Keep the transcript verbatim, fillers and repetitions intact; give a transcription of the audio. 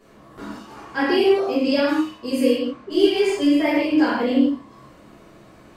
Attero India is a e-waste recycling company